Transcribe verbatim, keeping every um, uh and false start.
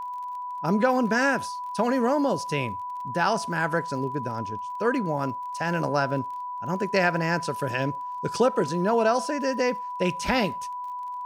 I'm going Mavs. Tony Romo's team. Dallas Mavericks and Luka Doncic. thirty-one, ten, and eleven. I don't think they have an answer for him. The Clippers, and you know what else they did, Dave? They tanked.